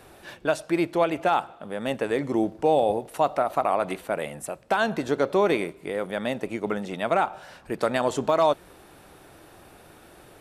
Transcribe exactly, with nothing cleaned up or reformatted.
La spiritualità ovviamente del gruppo fatta, farà la differenza. Tanti giocatori che ovviamente Chico Blengini avrà, ritorniamo su parole.